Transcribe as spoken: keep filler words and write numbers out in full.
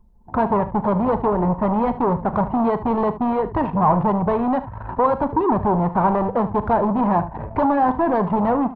الاقتصادية والإنسانية والثقافية التي تجمع الجانبين وتصميم تونس على الارتقاء بها. كما أشار الجناوي